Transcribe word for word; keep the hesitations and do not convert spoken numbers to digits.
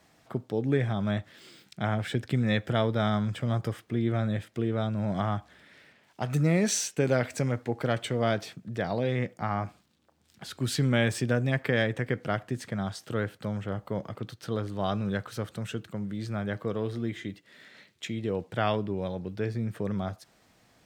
ako podliehame a všetkým nepravdám, čo na to vplýva, nevplýva. No a, a dnes teda chceme pokračovať ďalej a skúsime si dať nejaké aj také praktické nástroje v tom, že ako, ako to celé zvládnuť, ako sa v tom všetkom vyznať, ako rozlíšiť, či ide o pravdu alebo dezinformáciu.